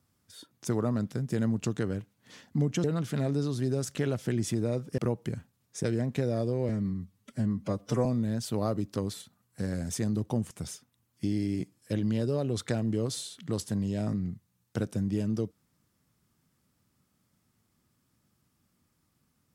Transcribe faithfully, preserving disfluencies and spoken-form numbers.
Seguramente tiene mucho que ver. Muchos vieron al final de sus vidas que la felicidad es propia. Se habían quedado en, en patrones o hábitos eh, siendo confortables. Y el miedo a los cambios los tenían pretendiendo